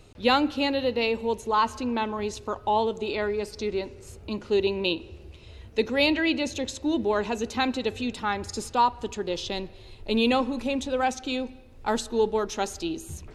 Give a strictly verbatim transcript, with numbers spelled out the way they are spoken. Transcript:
Young Canada Day holds lasting memories for all of the area students, including me. The Grand Erie District School Board has attempted a few times to stop the tradition, and you know who came to the rescue? Our school board trustees.